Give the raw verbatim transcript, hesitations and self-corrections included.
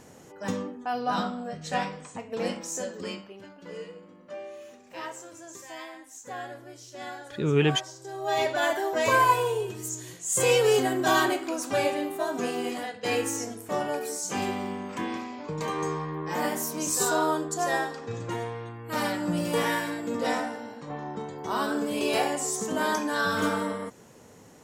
Clamp along the tracks, a glimpse of leaping blue. Castles of sand studded with shells, washed away by the waves. Seaweed and barnacles waiting for me in a basin full of sea. As we saunter and meander on the esplanade.